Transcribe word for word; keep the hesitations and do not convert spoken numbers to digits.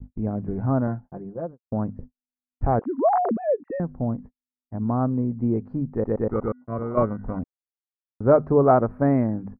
DeAndre Hunter got eleven points. Todd ten points. And Mamdi Diakite at eleven points. It was up to a lot of fans